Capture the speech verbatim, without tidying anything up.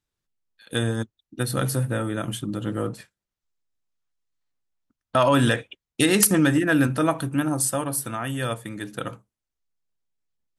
آه، ده سؤال سهل أوي، لا مش الدرجة دي. أقول لك، إيه اسم المدينة اللي انطلقت منها الثورة الصناعية في إنجلترا؟